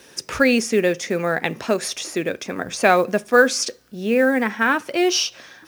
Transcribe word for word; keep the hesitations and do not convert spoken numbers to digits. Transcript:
It's pre-pseudotumor and post-pseudotumor. So the first year and a half-ish,